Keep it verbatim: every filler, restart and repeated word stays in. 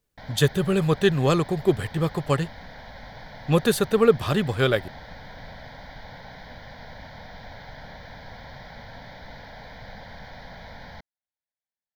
ଯେତେବେଳେ ମୋତେ ନୂଆ ଲୋକଙ୍କୁ ଭେଟିବାକୁ ପଡ଼େ, ମୋତେ ସେତେବେଳେ ଭାରି ଭୟ ଲାଗେ।